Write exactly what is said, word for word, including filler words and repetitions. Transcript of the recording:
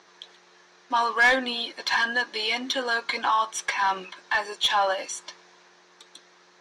Mulroney attended the Interlochen Arts Camp as a cellist.